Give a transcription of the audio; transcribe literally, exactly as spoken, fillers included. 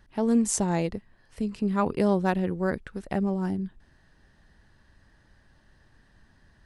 Helen sighed, thinking how ill that had worked with Emmeline.